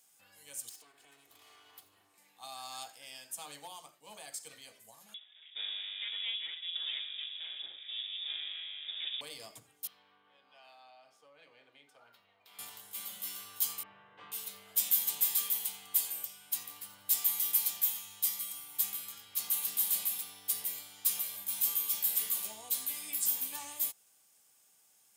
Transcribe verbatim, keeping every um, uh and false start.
We got some Stark County. Uh, and Tommy Wom- Womack's going to be up. Womack? Way up. And uh, so anyway, in the meantime.